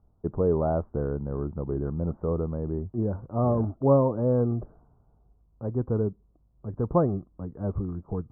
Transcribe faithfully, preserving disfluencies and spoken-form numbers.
they played last there, and there was nobody there. Minnesota, maybe. Yeah. Um. Yeah. Well, and I get that it, like they're playing like as we record